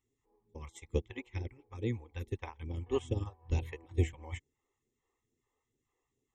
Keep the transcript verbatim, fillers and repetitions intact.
فارسی کاتولیک هر روز برای مدت تقریبا دو ساعت در خدمت شما